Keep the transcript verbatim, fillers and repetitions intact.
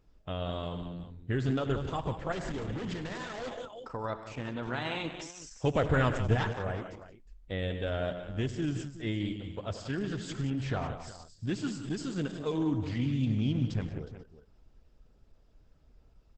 Um, here's another Papa Pricey original. Corruption in the ranks. Hope I pronounced that right. And uh, this is a a series of screenshots. This is this is an O G meme template.